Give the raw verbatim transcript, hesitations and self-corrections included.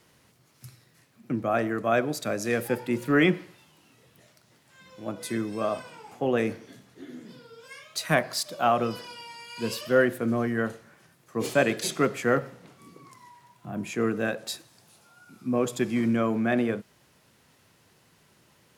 Open by your Bibles to Isaiah fifty-three. I want to uh, pull a text out of this very familiar prophetic scripture. I'm sure that most of you know many of